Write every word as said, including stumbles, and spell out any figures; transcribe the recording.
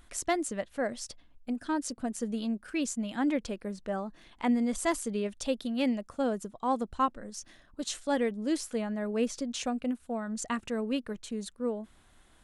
expensive at first, in consequence of the increase in the undertaker's bill and the necessity of taking in the clothes of all the paupers, which fluttered loosely on their wasted, shrunken forms after a week or two's gruel.